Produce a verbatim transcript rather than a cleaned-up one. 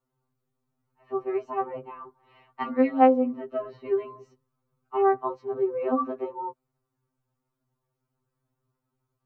I feel very sad right now. And realizing that those feelings are ultimately real, that they will